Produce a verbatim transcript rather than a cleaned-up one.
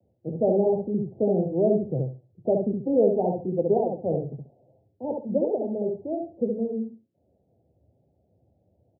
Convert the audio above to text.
And so now she's transracial because she feels like she's a black person. Uh, that don't make sense to me.